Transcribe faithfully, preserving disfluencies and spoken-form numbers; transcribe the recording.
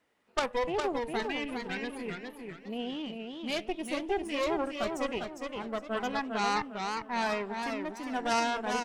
நீ நேத்துக்கு செஞ்சிருந்தே ஒரு பச்சடி அந்த புடலங்கா சின்ன சின்னதா